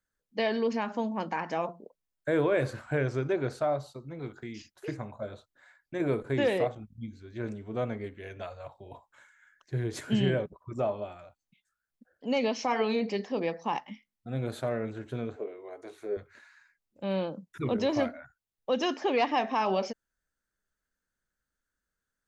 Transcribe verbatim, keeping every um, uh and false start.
在路上疯狂打招呼。哎，我也是，我也是，那个刷是那个可以非常快的，那个可以刷什对，么币值，就是你不断的给别人打招呼，就是就是有点嗯，枯燥罢了。那个刷荣誉值特别快。那个杀人是真的特别快，但是嗯，特别快。我就是，我就特别害怕，我是